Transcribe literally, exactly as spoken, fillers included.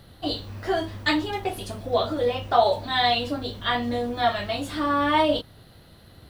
คืออันที่มันเป็นสีชมพูก็คือเลขโต๊ะไงส่วนอีกอันนึงอ่ะมันไม่ใช่